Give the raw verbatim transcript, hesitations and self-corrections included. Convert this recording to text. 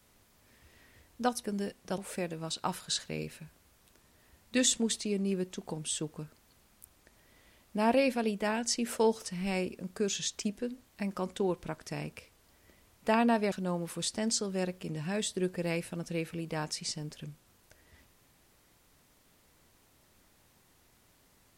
Dat wilde dat nog verder was afgeschreven. Dus moest hij een nieuwe toekomst zoeken. Na revalidatie volgde hij een cursus typen en kantoorpraktijk. Daarna werd hij genomen voor stencilwerk in de huisdrukkerij van het revalidatiecentrum.